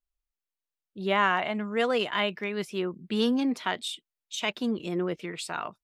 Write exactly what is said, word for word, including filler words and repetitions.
Yeah, and really, I agree with you. Being in touch, checking in with yourself.